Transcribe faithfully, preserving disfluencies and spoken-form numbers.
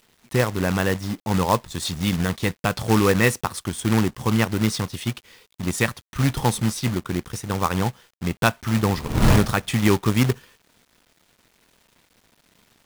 terre de la maladie en Europe. Ceci dit, il n'inquiète pas trop l'O M S parce que selon les premières données scientifiques, il est certes plus transmissible que les précédents variants, mais pas plus dangereux. Une autre actu liée au Covid,